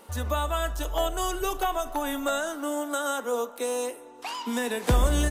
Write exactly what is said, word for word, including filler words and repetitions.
बाबा च ओनू लुका कोई मैनू ना रोके मेरे डोल